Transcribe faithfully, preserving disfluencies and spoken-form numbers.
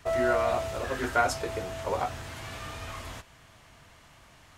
Hope you're, uh, hope you're fast picking a lot.